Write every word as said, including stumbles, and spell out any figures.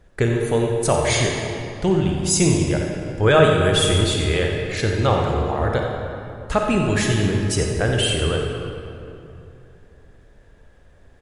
跟风造势，都理性一点，不要以为玄学是闹着玩的，它并不是一门简单的学问。